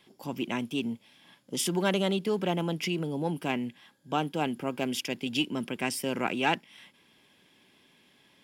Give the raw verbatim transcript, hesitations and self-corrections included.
covid sembilan belas. Sehubungan dengan itu, Perdana Menteri mengumumkan bantuan program strategik memperkasa rakyat